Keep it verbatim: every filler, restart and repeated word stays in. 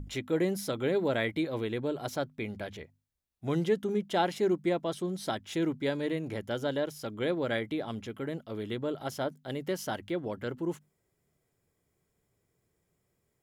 चे कडेन सगळे वरायटी अवेलेबल आसात पेंटाचे. म्हणजे तुमी चारशें रुपया पासून सातशें रुपया मेरेन घेता जाल्यार सगळे वरायटी आमचे कडेन अवेलेबल आसात आनी ते सारके वॉटरप्रूफ